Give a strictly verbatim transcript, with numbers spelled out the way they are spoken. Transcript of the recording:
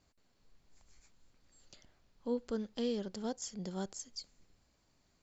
опэн эйр двадцать двадцать